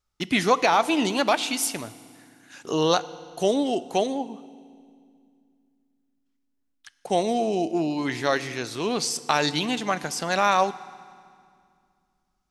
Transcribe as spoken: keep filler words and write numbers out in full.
I P jogava em linha baixíssima. Lá, com o, com o, com o, o Jorge Jesus, a linha de marcação era alta.